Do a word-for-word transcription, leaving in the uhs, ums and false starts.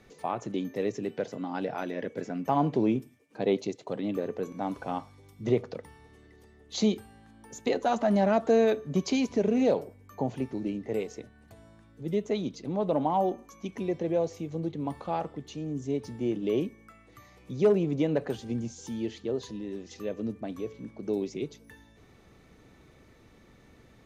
față de interesele personale ale reprezentantului, care aici este Corneliu reprezentant ca director. Și speța asta ne arată de ce este rău conflictul de interese. Vedeți aici, în mod normal, sticlele trebuiau să fie vândute măcar cu cincizeci de lei. El, evident, dacă își vinde și el și le-a vândut mai ieftin, cu douăzeci.